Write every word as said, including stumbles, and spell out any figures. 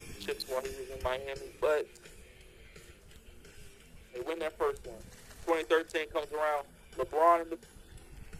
Chips Warriors in Miami, but they win their first one. twenty thirteen comes around. LeBron and the